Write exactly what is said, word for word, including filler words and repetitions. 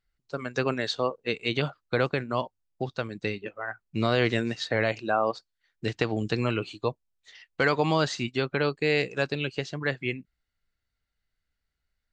Justamente con eso, eh, ellos creo que no, justamente ellos, ¿verdad? No deberían de ser aislados de este boom tecnológico. Pero como decir, yo creo que la tecnología siempre es bien